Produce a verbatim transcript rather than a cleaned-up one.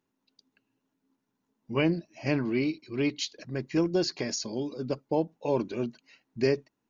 When Henry reached Matilda's castle, the Pope ordered that